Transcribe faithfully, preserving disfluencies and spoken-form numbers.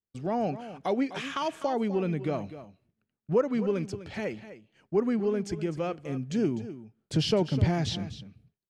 wrong, are we, how far are we willing to go? What are we willing to pay? What are we willing to give up and do to show compassion?